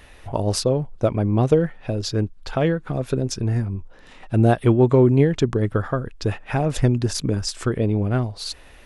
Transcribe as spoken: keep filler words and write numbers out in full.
Also, that my mother has entire confidence in him, and that it will go near to break her heart to have him dismissed for anyone else.